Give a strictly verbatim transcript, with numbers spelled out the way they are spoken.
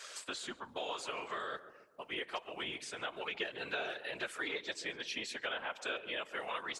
the Super Bowl is over, it'll be a couple weeks, and then we'll be getting into into free agency. And the Chiefs are going to have to, you know, if they want to re